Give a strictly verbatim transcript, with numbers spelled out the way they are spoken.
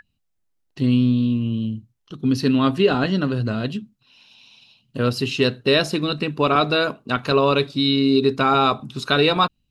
Tem. Eu comecei numa viagem, na verdade. Eu assisti até a segunda temporada, aquela hora que ele tá. Que os caras iam matar.